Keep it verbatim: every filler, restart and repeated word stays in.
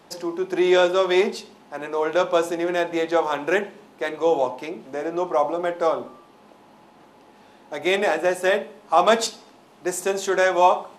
two to three years of age, and an older person even at the age of one hundred can go walking. There is no problem at all. Again, as I said, how much distance should I walk?